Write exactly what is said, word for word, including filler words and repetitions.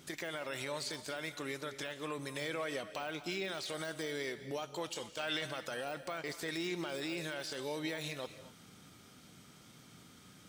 en la región central, incluyendo el Triángulo Minero, Ayapal y en las zonas de Buaco, Chontales, Matagalpa, Estelí, Madrid, Nueva Segovia, Jinotega.